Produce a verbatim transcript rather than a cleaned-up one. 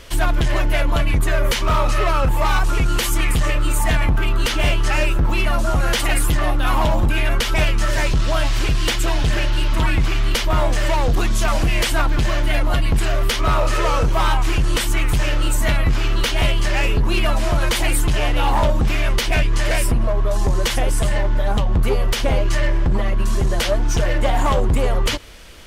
Up and put that money to the flow. Five pinky, six pinky, seven pinky, eight, eight. We don't wanna taste, we want the whole damn cake. One pinky, two pinky, three pinky, four, four. Put your hands up and put that money to the flow. Five pinky, six pinky, seven pinky, eight, eight. We don't wanna taste, we want the whole damn cake. C-Mo don't wanna taste, I want that whole damn cake. Not even the entree, that whole damn cake.